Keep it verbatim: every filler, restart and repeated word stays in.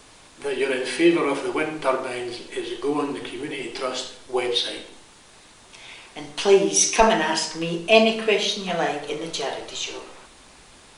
that you're in favour of the wind turbines is go on the Community Trust website. And please come and ask me any question you like in the charity show.